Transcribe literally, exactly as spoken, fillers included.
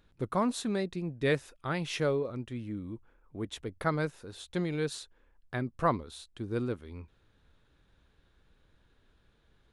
The consummating death I show unto you, which becometh a stimulus and promise to the living.